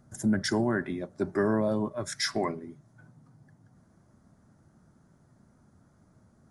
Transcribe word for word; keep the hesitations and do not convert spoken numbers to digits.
The majority of the borough of Chorley.